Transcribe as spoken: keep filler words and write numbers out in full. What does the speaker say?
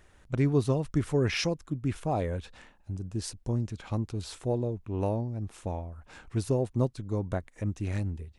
But he was off before a shot could be fired, and the disappointed hunters followed long and far, resolved not to go back empty-handed.